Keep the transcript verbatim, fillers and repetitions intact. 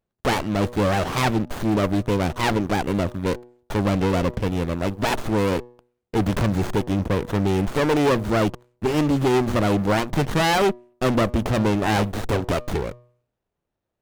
gotten my feel. I haven't seen everything. I haven't gotten enough of it to render that opinion. And, like, that's where it, it becomes a sticking point for me. And so many of, like, the indie games that I want to try end up becoming, I just don't get to it.